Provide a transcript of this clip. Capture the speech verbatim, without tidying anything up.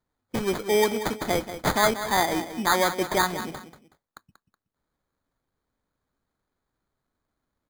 He was ordered to take Taipei, now a beginning.